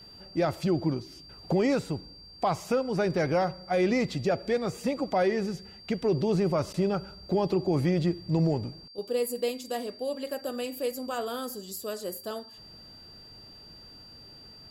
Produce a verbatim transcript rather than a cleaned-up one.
e a Fiocruz. Com isso, passamos a integrar a elite de apenas cinco países que produzem vacina contra o Covid no mundo. O presidente da República também fez um balanço de sua gestão